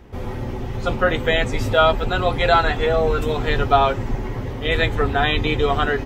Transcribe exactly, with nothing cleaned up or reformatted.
some pretty fancy stuff, and then we'll get on a hill and we'll hit about anything from ninety to one hundred